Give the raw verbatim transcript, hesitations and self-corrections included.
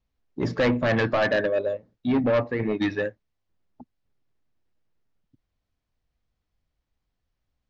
इसका एक final part आने वाला है। ये बहुत सही मूवीज है।